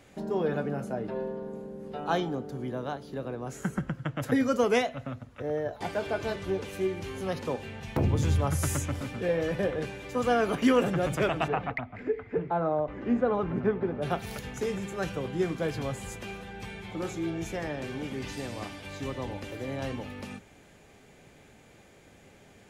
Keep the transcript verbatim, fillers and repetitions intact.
人を選びなさい。愛の扉が開かれますということで、えー、温かく誠実な人を募集します、えー、詳細は概要欄になっちゃうんであのインスタの方で ディーエム くれたら誠実な人を ディーエム 返します。今年にせんにじゅういちねんは仕事も恋愛も